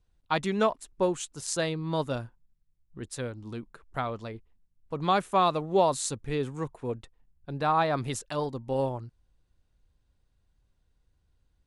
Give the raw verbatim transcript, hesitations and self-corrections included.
"I do not boast the same mother," returned Luke, proudly, "but my father was Sir Piers Rookwood, and I am his elder born."